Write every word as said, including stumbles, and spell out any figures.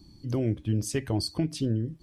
donc d'une séquence continue